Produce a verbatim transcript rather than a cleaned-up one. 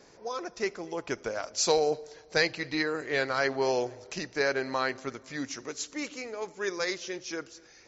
want to take a look at that. So thank you, dear, and I will keep that in mind for the future. But speaking of relationships